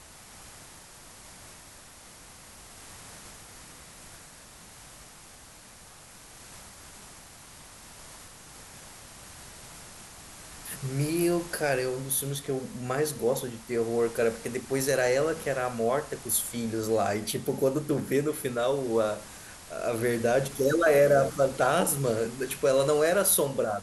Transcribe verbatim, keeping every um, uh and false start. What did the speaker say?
Meu, cara, é um dos filmes que eu mais gosto de terror, cara, porque depois era ela que era a morta com os filhos lá. E tipo, quando tu vê no final a, a verdade que ela era a fantasma, tipo, ela não era assombrada.